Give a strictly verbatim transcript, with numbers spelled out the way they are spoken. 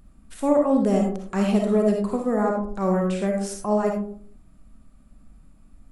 For all that, I had rather cover up our tracks all I